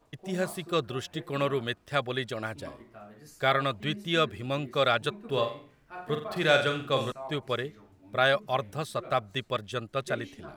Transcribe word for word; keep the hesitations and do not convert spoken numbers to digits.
ଐତିହାସିକ ଦୃଷ୍ଟିକୋଣରୁ ମିଥ୍ୟା ବୋଲି ଜଣାଯାଏ, କାରଣ ଦ୍ୱିତୀୟ ଭୀମଙ୍କ ରାଜତ୍ୱ ପୃଥ୍ୱୀରାଜଙ୍କ ମୃତ୍ୟୁ ପରେ ପ୍ରାୟ ଅର୍ଦ୍ଧ ଶତାବ୍ଦୀ ପର୍ଯ୍ୟନ୍ତ ଚାଲିଥିଲା ।